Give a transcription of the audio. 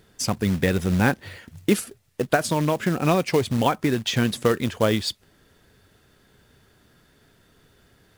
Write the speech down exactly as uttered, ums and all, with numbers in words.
something better than that. If that's not an option, another choice might be to transfer it into a